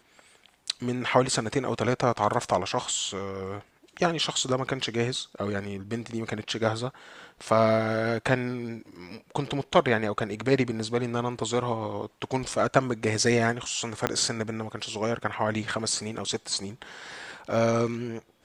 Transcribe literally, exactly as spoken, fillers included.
من حوالي سنتين او ثلاثة اتعرفت على شخص، آه، يعني الشخص ده ما كانش جاهز، او يعني البنت دي ما كانتش جاهزة. فكان كنت مضطر يعني، او كان اجباري بالنسبة لي ان انا انتظرها تكون في اتم الجاهزية، يعني خصوصا ان فرق السن بيننا ما كانش صغير، كان حوالي خمس سنين او ست سنين.